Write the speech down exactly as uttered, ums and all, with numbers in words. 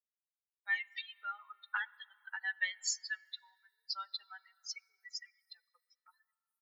Bei Fieber und anderen Allerweltssymptomen sollte man den Zickenbiss im Hinterkopf behalten.